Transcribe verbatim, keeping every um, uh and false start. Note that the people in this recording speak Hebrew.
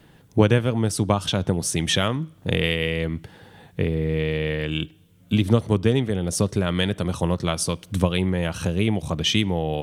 whatever מסובך שאתם עושים שם, לבנות מודלים ולנסות לאמן את המכונות לעשות דברים אחרים או חדשים או